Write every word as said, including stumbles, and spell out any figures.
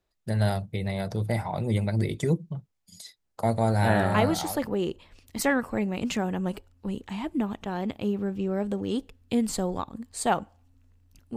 nên là kỳ này là tôi phải hỏi người dân bản địa trước, coi coi là I was just like, wait, I started recording my intro and I'm like, wait, I have not done a reviewer of the week in so long. So